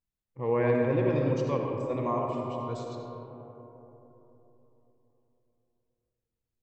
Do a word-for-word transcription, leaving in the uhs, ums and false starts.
هو يعني غالبا المشترك، بس انا ما اعرفش، مش متأكد.